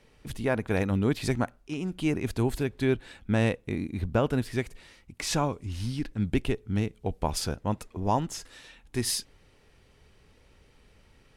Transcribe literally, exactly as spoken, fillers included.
heeft hij, ja, ik heb het nog nooit gezegd, maar één keer heeft de hoofdredacteur mij uh, gebeld en heeft gezegd, ik zou hier een beetje mee oppassen. Want, want het is...